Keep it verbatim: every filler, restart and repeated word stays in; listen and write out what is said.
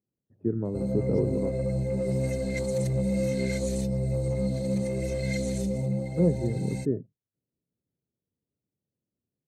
كتير مبسوط أوي بصراحة. ماشي يعني أوكي.